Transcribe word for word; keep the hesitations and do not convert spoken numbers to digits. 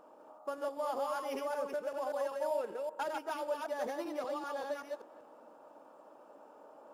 صلى الله عليه وسلم وهو يقول: أبدع الجاهلية وعلى ذلك